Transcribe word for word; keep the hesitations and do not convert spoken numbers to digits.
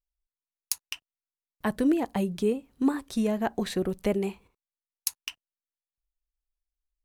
Atumia aingĩ makiaga ũcũrũ tene